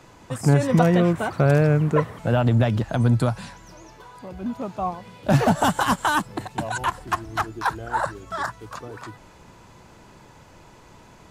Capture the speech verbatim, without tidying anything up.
Ne-ce my friend. D'ailleurs les blagues, abonne-toi. Abonne-toi pas. Clairement, si vous voulez des blagues, faites pas.